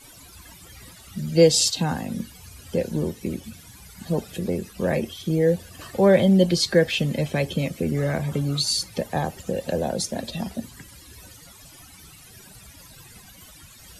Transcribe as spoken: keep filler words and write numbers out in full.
this time that will be hopefully right here, or in the description if I can't figure out how to use the app that allows that to happen.